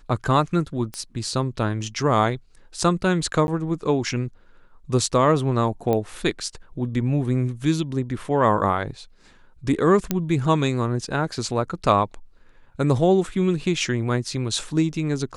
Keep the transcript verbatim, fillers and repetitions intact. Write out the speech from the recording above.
A continent would be sometimes dry, sometimes covered with ocean. The stars we now call fixed would be moving visibly before our eyes. The earth would be humming on its axis like a top, and the whole of human history might seem as fleeting as a